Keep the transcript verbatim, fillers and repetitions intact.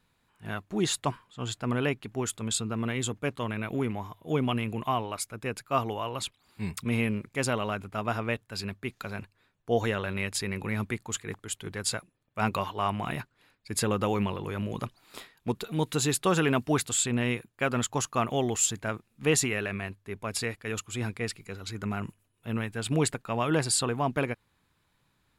puisto. Se on siis tämmöinen leikkipuisto, missä on tämmöinen iso betoninen uima, uima niin kuin allas, tai tiedätkö, kahluallas, hmm. mihin kesällä laitetaan vähän vettä sinne pikkasen pohjalle, niin että siinä niin kuin ihan pikkuskelit pystyy tiedätkö, vähän kahlaamaan ja sitten siellä on uimaleluja ja muuta. Mut, mutta siis toisen linjan puistossa siinä ei käytännössä koskaan ollut sitä vesielementtiä, paitsi ehkä joskus ihan keskikesällä. Siitä mä en, en itse asiassa muistakaan, vaan yleensä se oli vaan pelkä